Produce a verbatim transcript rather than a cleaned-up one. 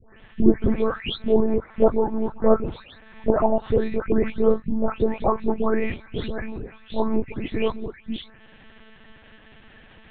We can work exploring whatever we've done. We're all saying that we're good, nothing out of the way, the same, so we can